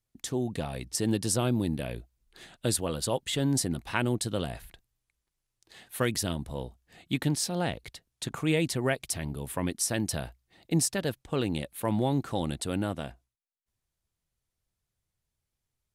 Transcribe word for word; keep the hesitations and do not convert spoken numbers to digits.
tool guides in the design window, as well as options in the panel to the left. For example, you can select to create a rectangle from its center, instead of pulling it from one corner to another.